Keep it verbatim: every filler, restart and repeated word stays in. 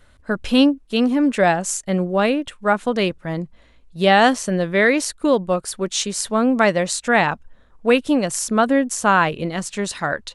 her pink gingham dress and white ruffled apron, yes, and the very school books which she swung by their strap, waking a smothered sigh in Esther's heart.